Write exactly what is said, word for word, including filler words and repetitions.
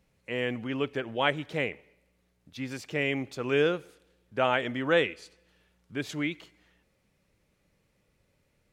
and we looked at why he came. Jesus came to live, die, and be raised. This week,